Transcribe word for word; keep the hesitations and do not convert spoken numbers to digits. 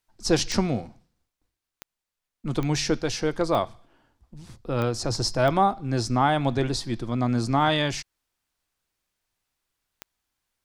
Це ж чому? Ну, тому що те, що я казав, ця система не знає моделі світу. Вона не знає,